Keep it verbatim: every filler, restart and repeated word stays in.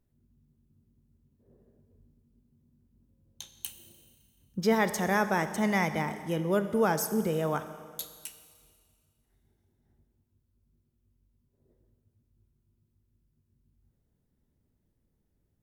Jihar Taraba tana da yalwar duwatsu da yawa.